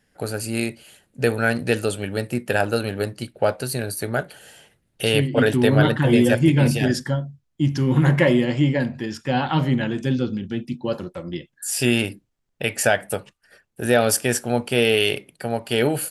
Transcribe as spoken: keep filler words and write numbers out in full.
cosa así de un año, del dos mil veintitrés al dos mil veinticuatro, si no estoy mal, eh, Sí, por y el tuvo tema de la una inteligencia caída artificial. gigantesca, y tuvo una caída gigantesca a finales del dos mil veinticuatro también. Sí, exacto. Entonces digamos que es como que, como que, uff.